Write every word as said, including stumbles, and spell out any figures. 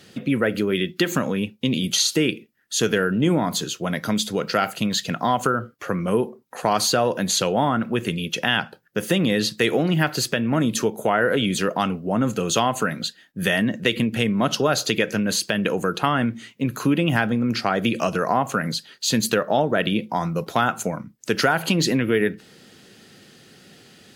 be regulated differently in each state. So there are nuances when it comes to what DraftKings can offer, promote, cross-sell, and so on within each app. The thing is, they only have to spend money to acquire a user on one of those offerings. Then they can pay much less to get them to spend over time, including having them try the other offerings, since they're already on the platform. The DraftKings integrated